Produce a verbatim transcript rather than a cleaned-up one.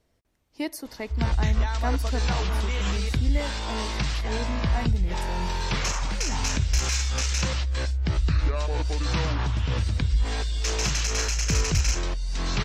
Hierzu trägt man einen Ganzkörperanzug, in dem viele Elektroden eingenäht sind.